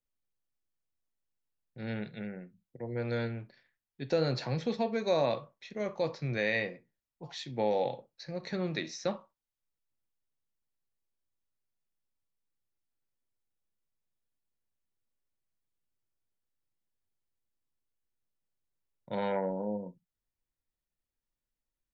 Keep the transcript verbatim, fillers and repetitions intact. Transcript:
음, 음. 그러면은 일단은 장소 섭외가 필요할 것 같은데 혹시 뭐 생각해 놓은 데 있어? 어,